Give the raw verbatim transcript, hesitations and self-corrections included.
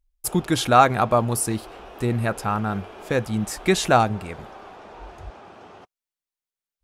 gut geschlagen, aber muss sich den Herthanern verdient geschlagen geben.